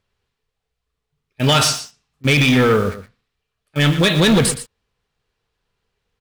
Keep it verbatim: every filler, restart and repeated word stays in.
Unless maybe you're, I mean, when, when would